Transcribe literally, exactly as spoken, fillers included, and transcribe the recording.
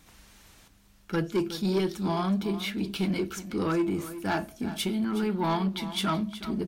But the key advantage we can exploit is that you generally want to jump to the